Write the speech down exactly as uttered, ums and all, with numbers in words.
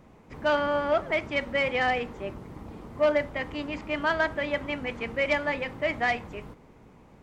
Коли чебиряйчик, коли б такі ніжки мала, то я б ними чебиряла, як той зайчик.